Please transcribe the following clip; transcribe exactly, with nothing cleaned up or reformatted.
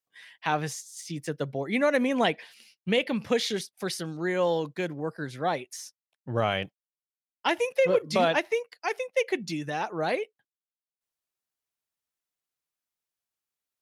have his seats at the board. You know what I mean? Like, make them push for some real good workers' rights. Right. I think they but, would do. But, I think. I think they could do that. Right.